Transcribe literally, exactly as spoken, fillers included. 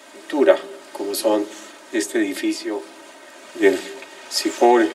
pintura, como son este edificio del Sifol